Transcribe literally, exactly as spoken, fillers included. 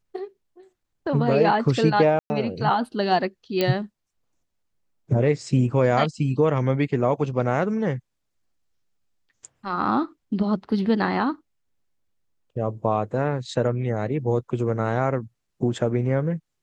तो भाई भाई आजकल खुशी क्या। नानी मेरी क्लास लगा रखी है। अरे सीखो यार नहीं। सीखो, और हमें भी खिलाओ, कुछ बनाया तुमने? हाँ, बहुत कुछ बनाया। क्या बात है, शर्म नहीं आ रही, बहुत कुछ बनाया और पूछा भी नहीं हमें।